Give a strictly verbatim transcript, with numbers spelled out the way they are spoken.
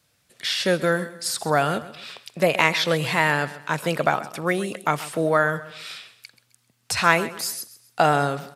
sugar scrub. They actually have, I think, about three or four types of